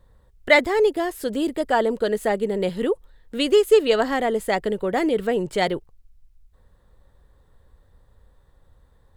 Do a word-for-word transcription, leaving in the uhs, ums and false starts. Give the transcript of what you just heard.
ప్రధానిగా సుదీర్ఘకాలం కొనసాగిన నెహ్రూ, విదేశీ వ్యవహారాల శాఖను కూడా నిర్వహించారు.